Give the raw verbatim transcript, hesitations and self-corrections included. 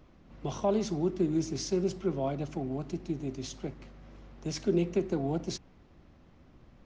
Magalies Water, who is the service provider for water to the district, disconnected the water